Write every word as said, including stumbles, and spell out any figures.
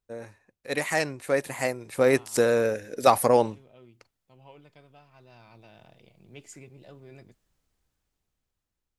ريحان، شوية ريحان، شوية اه، آه، زعفران. حلو قوي. طب هقول لك انا بقى على على يعني ميكس جميل قوي انك